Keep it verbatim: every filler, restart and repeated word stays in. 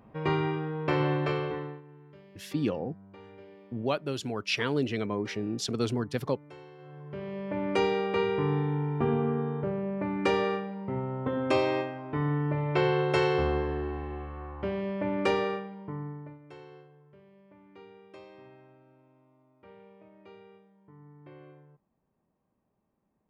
Feel what those more challenging emotions, some of those more difficult